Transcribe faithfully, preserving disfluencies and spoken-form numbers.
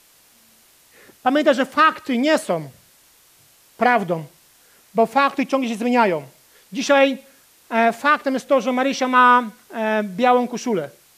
Pamiętaj, że fakty nie są prawdą, bo fakty ciągle się zmieniają. Dzisiaj e, faktem jest to, że Marysia ma e, białą koszulę.